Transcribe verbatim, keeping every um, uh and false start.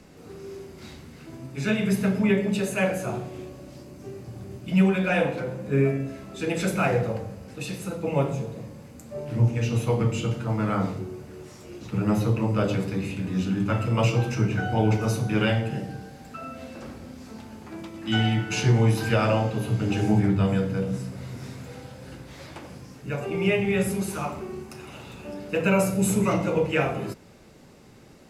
Jeżeli występuje kucie serca i nie ulegają, że nie przestaje to, to się chce pomodlić o to. Również osoby przed kamerami, które nas oglądacie w tej chwili, jeżeli takie masz odczucie, połóż na sobie rękę i przyjmuj z wiarą to, co będzie mówił Damian teraz. Ja w imieniu Jezusa, ja teraz usuwam te objawy.